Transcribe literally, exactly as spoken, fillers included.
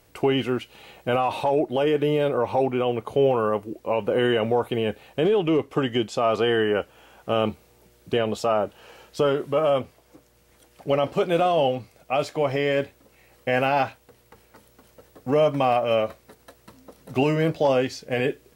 tweezers, and I'll hold, lay it in or hold it on the corner of, of the area I'm working in, and it'll do a pretty good size area um, down the side. So but, uh, when I'm putting it on, I just go ahead and I rub my uh, glue in place, and it